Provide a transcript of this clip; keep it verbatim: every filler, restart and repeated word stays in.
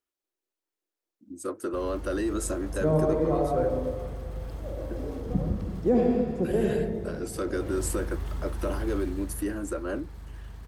بالظبط، لو انت ليه بس عم تعمل كده وخلاص، فاهم. يا تصدقني. لا، لسه بجد، لسه كانت اكتر حاجه بنموت فيها زمان.